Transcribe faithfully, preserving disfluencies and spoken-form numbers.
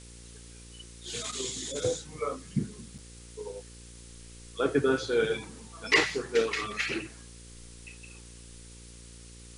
אולי כדאי שניכנס יותר